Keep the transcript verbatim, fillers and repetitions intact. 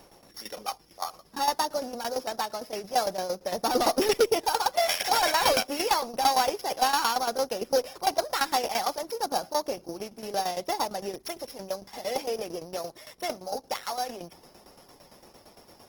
自己都諗唔翻啦。係啊，八個二買到上八個四之後就上翻落嚟，咁啊兩毫子又唔夠位食啦嚇，話都幾灰。喂，咁但係誒，我想知道譬如科技股呢啲咧，即係咪要即係直情用唾棄嚟形容，即係唔好搞啊完。